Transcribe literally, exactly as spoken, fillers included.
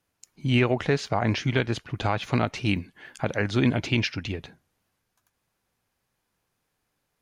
Hierokles war ein Schüler des Plutarch von Athen, hat also in Athen studiert.